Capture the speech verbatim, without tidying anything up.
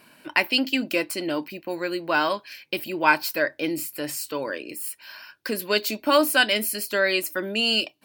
I think you get to know people really well if you watch their Insta stories. Because what you post on Insta stories, for me,